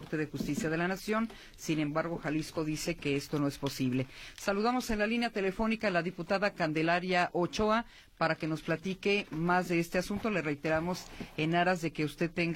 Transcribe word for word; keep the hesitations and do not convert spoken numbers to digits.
de Justicia de la Nación. Sin embargo, Jalisco dice que esto no es posible. Saludamos en la línea telefónica a la diputada Candelaria Ochoa para que nos platique más de este asunto. Le reiteramos en aras de que usted tenga